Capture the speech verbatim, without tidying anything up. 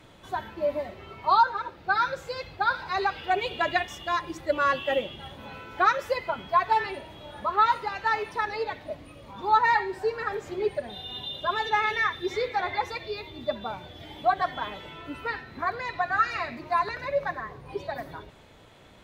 सकते हैं और हम कम से कम इलेक्ट्रॉनिक गैजेट्स का इस्तेमाल करें, कम से कम, ज़्यादा नहीं, बहुत ज़्यादा इच्छा नहीं रखें, जो है उसी में हम सीमित रहें, समझ रहे हैं ना। इसी तरह जैसे कि एक डब्बा है, दो डब्बा है, उसमें घर में बनाए, विद्यालय में भी बनाए, इस तरह का